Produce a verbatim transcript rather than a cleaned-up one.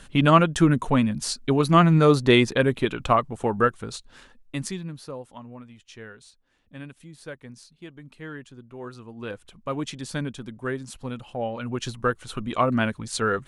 He nodded to an acquaintance. It was not in those days etiquette to talk before breakfast, and seated himself on one of these chairs. And in a few seconds he had been carried to the doors of a lift, by which he descended to the great and splendid hall in which his breakfast would be automatically served.